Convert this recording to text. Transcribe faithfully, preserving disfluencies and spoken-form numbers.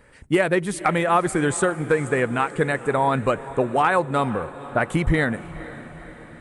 Yeah, they just, I mean, obviously there's certain things they have not connected on, but the wild number, I keep hearing it,